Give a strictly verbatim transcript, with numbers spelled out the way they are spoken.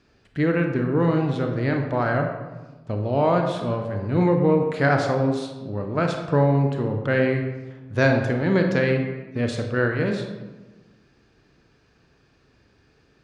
disputed the ruins of the empire, the lords of innumerable castles were less prone to obey than to imitate their superiors.